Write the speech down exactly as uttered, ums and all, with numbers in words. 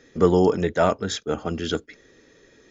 Below in the darkness were hundreds of people.